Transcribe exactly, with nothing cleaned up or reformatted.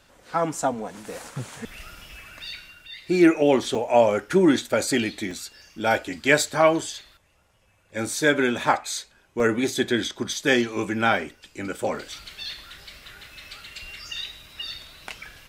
harm someone there. Here also are tourist facilities like a guest house and several huts where visitors could stay overnight in the forest.